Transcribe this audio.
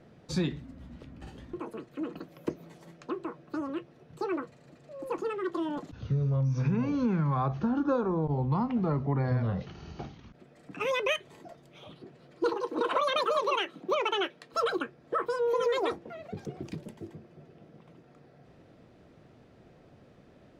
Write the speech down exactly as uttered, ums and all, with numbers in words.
Sí.きゅうまんぶん。せんえんは当たるだろう。なんだよこれ。あ、やばっ。